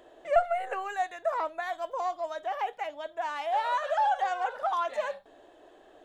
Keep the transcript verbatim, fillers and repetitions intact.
ยังไม่รู้เลยเดี๋ยวถามแม่กับพ่อก่อนว่าจะให้แต่งวันไหนอ่ะแต่วันขอฉัน